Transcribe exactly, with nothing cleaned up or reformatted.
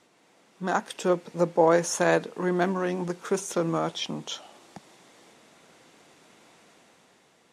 "Maktub," the boy said, remembering the crystal merchant.